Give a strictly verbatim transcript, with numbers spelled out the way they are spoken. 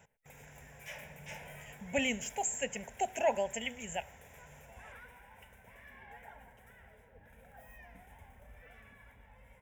Блин, что с этим? Кто трогал телевизор?